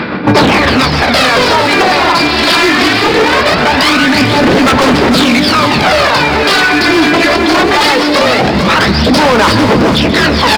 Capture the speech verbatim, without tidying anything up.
Simona!